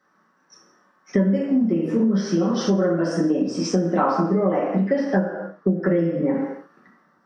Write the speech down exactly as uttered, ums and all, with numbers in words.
També conté informació sobre embassaments i centrals hidroelèctriques a Ucraïna.